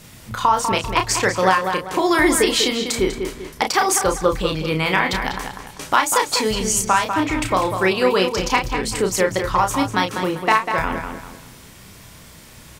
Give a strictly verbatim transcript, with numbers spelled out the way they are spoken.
Cosmic Extragalactic Polarization two, a telescope located in Antarctica. BICEP two uses five hundred twelve radio wave detectors to observe the cosmic microwave background.